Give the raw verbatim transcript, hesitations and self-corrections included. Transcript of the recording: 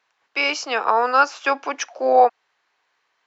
песня а у нас все пучком